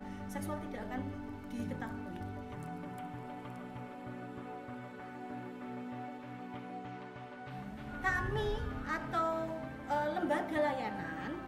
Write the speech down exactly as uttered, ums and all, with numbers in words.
seksual tidak akan diketahui. Kami atau e, lembaga layanan